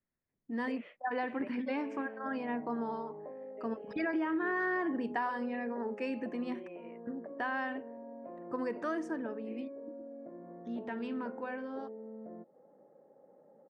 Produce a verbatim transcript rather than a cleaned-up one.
Nadie podía hablar por teléfono y era como, como quiero llamar, gritaban y era como, ok, te tenías que conectar. Como que todo eso lo viví y también me acuerdo